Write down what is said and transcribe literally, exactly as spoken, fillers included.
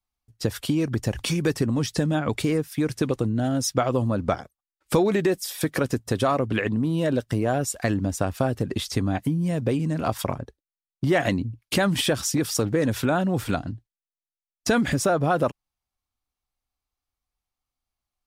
تفكير بتركيبة المجتمع وكيف يرتبط الناس بعضهم البعض. فولدت فكرة التجارب العلمية لقياس المسافات الاجتماعية بين الأفراد، يعني كم شخص يفصل بين فلان وفلان. تم حساب هذا